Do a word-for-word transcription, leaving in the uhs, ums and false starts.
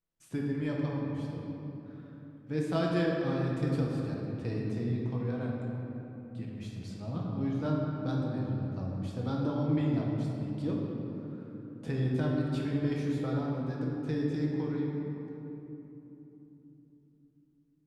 İstediğimi yapamamıştım. Ve sadece A Y T çalışacaktım. T Y T'yi koruyarak girmiştim sınava. O yüzden ben de mezuna kaldım. İşte ben de on bin yapmıştım ilk yıl. T Y T'm iki bin beş yüz falan da dedim. T Y T'yi koruyayım.